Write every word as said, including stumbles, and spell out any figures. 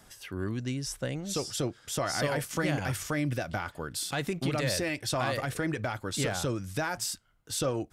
through these things. So, so sorry, so, I, I framed yeah. I framed that backwards. I think you what did. I'm saying, so I, I framed it backwards. So, yeah. so that's so